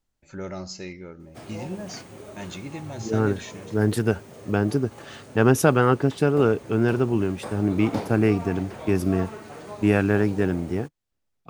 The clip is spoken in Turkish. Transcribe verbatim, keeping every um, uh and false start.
Floransa'yı görmeye. Gidilmez. Bence gidilmez. Sen yani, ne düşünüyorsun? Bence de. Bence de. Ya mesela ben arkadaşlara da öneride buluyorum işte hani bir İtalya'ya gidelim gezmeye. Bir yerlere gidelim diye.